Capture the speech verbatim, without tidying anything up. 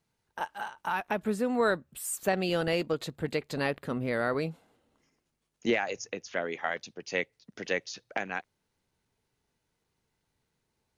I, I presume we're semi-unable to predict an outcome here, are we? Yeah, it's it's very hard to predict, predict and